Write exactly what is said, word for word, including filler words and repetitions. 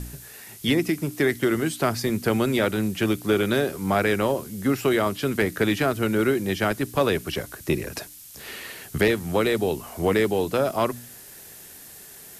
Yeni teknik direktörümüz Tahsin Tam'ın yardımcılıklarını Mareno, Gürsoy Yalçın ve kaleci antrenörü Necati Pala yapacak denildi. Ve voleybol. Voleybolda Avrupa